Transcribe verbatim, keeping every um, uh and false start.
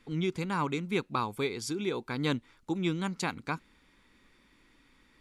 như thế nào đến việc bảo vệ dữ liệu cá nhân cũng như ngăn chặn các